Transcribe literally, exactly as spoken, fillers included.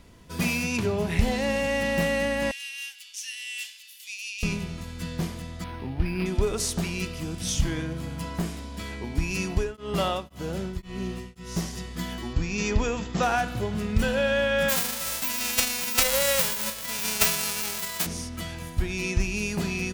Be your hands and feet. We will speak your truth. We will love the least. We will fight for mercy and peace. Freely we